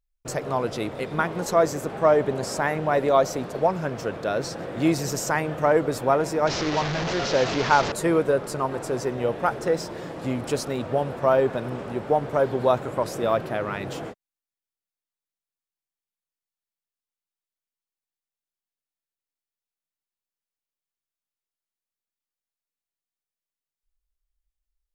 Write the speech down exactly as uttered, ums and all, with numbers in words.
Technology. It magnetizes the probe in the same way the I C one hundred does, uses the same probe as well as the I C one hundred, so if you have two of the tonometers in your practice, you just need one probe and your one probe will work across the eye care range.